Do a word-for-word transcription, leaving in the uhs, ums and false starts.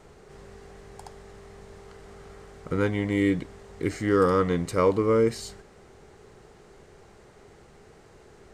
And then you need, if you're on Intel device,